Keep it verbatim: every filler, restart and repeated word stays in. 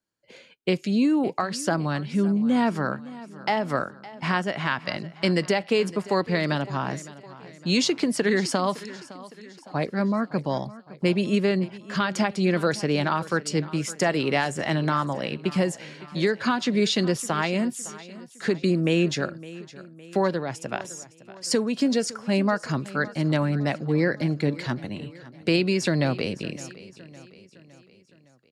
If you if are you someone are who someone never, never, ever, ever has it happen has it in the decades in the before decades perimenopause, perimenopause, you should consider you yourself, should consider yourself quite remarkable. Quite remarkable. Maybe even Maybe contact a university and offer to be studied as an anomaly, because your contribution to science could be major for the rest of us. So we can just claim our comfort in knowing that we're in good company, babies or no babies.